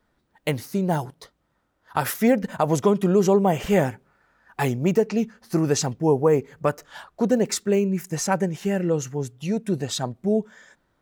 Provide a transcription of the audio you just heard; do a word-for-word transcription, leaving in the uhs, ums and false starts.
and thin out. I feared I was going to lose all my hair. I immediately threw the shampoo away, but couldn't explain if the sudden hair loss was due to the shampoo,